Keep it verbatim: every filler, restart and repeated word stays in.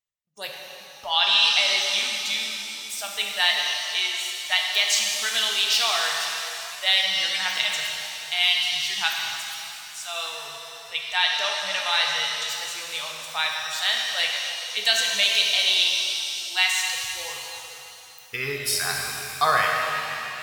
like body, and if you do something that is that gets you criminally charged, then you're gonna have to answer for it, and you should have to answer. So like that, don't minimize it just because you only own five percent. Like it doesn't make it any less deplorable. Exactly. All right.